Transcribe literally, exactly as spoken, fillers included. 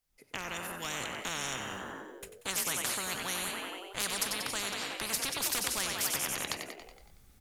out of what um, is like currently able to be played, because people still play expanded.